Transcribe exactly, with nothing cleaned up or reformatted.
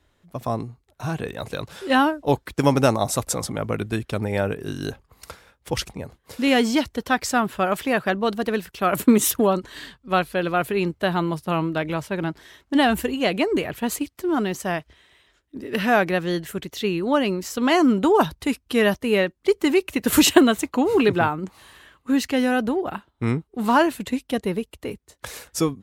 vad fan är det egentligen? Ja. Och det var med den ansatsen som jag började dyka ner i forskningen. Det är jag jättetacksam för av flera skäl. Både för att jag vill förklara för min son varför eller varför inte han måste ha de där glasögonen. Men även för egen del. För här sitter man nu så här höggravid fyrtiotreåring som ändå tycker att det är lite viktigt att få känna sig cool ibland. Och hur ska jag göra då? Mm. Och varför tycker jag att det är viktigt? Så